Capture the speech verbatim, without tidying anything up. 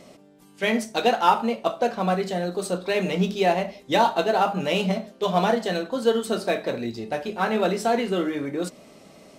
friends, अगर आपने अब तक हमारे चैनल को सब्सक्राइब नहीं किया है या अगर आप नए हैं तो हमारे चैनल को जरूर सब्सक्राइब कर लीजिए ताकि आने वाली सारी जरूरी वीडियोस